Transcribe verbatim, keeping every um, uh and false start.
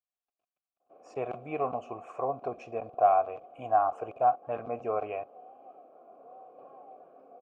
Servirono sul fronte occidentale, in Africa, nel Medio Oriente.